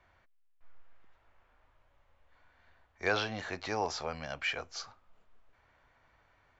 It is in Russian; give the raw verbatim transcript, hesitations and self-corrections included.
я же не хотела с вами общаться